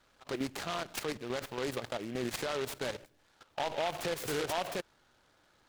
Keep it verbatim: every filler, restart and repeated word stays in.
but you can't treat the referees like that. You need to show respect. I've, I've tested it. I've tested